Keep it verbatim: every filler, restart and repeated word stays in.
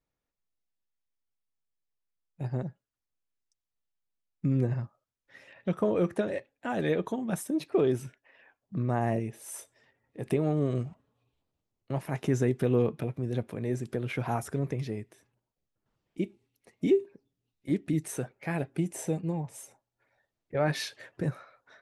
Aham. Não. Eu como eu tam olha, eu como bastante coisa, mas eu tenho um uma fraqueza aí pelo pela comida japonesa e pelo churrasco, não tem jeito. E e e pizza. Cara, pizza, nossa, eu acho